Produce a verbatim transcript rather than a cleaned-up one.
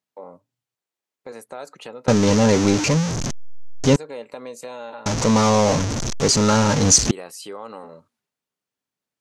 Oh, pues estaba escuchando también a The Weeknd. Pienso que él también se ha tomado pues una inspiración o